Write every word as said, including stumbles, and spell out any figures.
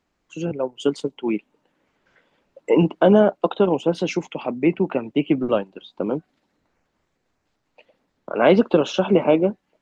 خصوصا لو مسلسل طويل. انت انا اكتر مسلسل شفته حبيته كان بيكي بلايندرز، تمام. انا عايزك ترشح لي حاجه